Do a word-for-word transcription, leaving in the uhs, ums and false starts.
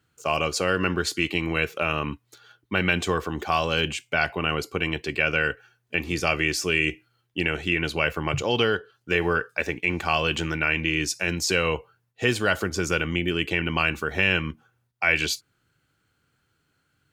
thought of. So I remember speaking with um, my mentor from college back when I was putting it together. And he's obviously, you know, he and his wife are much older. They were, I think, in college in the nineties. And so his references that immediately came to mind for him, I just